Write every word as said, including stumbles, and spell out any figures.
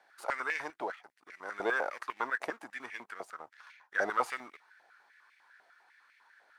انا ليا هنت واحد، يعني انا ليا اطلب منك هنت، اديني هنت مثلا، يعني مثلا